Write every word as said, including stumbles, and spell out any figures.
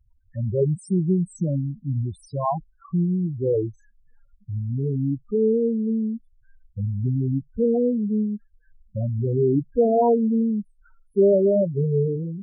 And then Susan sang in her soft, cool voice, Maple leaf, and maple leaf, and maple leaf forever.